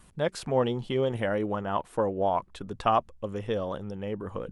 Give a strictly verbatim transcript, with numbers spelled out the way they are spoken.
Next morning, Hugh and Harry went out for a walk to the top of a hill in the neighborhood.